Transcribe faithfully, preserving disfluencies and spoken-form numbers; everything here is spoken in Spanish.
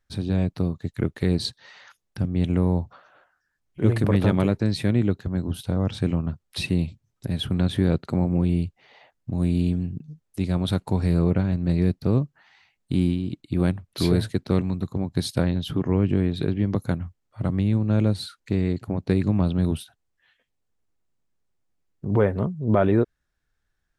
más allá de todo, que creo que es también lo, lo Lo que me llama la importante. atención y lo que me gusta de Barcelona. Sí, es una ciudad como muy, muy, mm, digamos, acogedora en medio de todo. Y, y bueno, tú Sí. ves que todo el mundo como que está en su rollo y es, es bien bacano. Para mí, una de las que, como te digo, más me gusta. Bueno, válido.